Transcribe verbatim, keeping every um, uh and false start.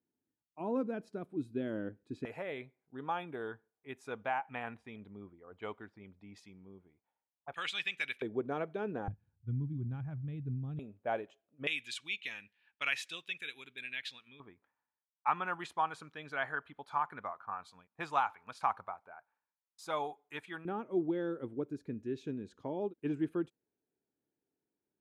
All of that stuff was there to say, hey, reminder, it's a Batman-themed movie or a Joker-themed D C movie. I personally think that if they would not have done that, the movie would not have made the money that it made this weekend, but I still think that it would have been an excellent movie. I'm going to respond to some things that I heard people talking about constantly. His laughing. Let's talk about that. So if you're not aware of what this condition is called, it is referred to